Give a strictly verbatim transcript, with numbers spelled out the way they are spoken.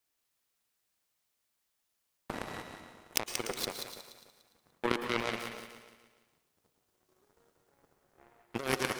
너에게